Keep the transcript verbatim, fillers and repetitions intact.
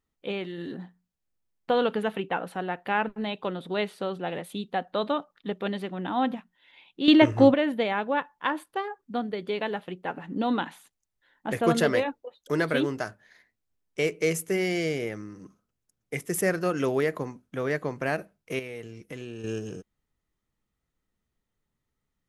el, todo lo que es la fritada, o sea, la carne con los huesos, la grasita, todo, le pones en una olla y le Ujú. cubres de agua hasta donde llega la fritada, no más. Hasta donde Escúchame, llega, pues, una ¿sí? pregunta. E- Este, mm, este cerdo lo voy a, com- lo voy a comprar el, el,